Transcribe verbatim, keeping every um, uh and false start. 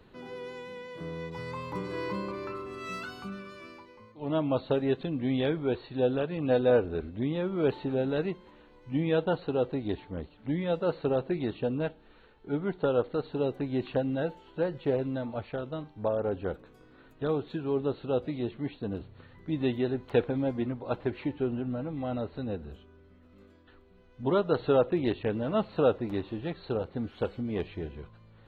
Ona mazhariyetin dünyevi vesileleri nelerdir? Dünyevi vesileleri dünyada sıratı geçmek. Dünyada sıratı geçenler, öbür tarafta sıratı geçenlere cehennem aşağıdan bağıracak. Yahu siz orada sıratı geçmiştiniz, bir de gelip tepeme binip ateşi söndürmenin manası nedir? Burada sıratı geçenler nasıl sıratı geçecek? Sırat-ı müstakimi yaşayacak.